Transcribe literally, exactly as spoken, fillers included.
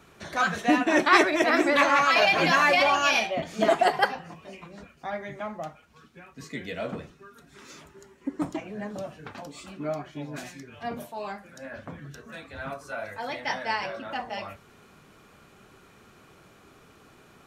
Covered that up. I remember that. I ended up getting it. it. Yeah. I remember. This could get ugly. I remember. Oh, she. No, she's not. I'm four. Yeah, the thinking outsider. I like that bag. Keep that bag.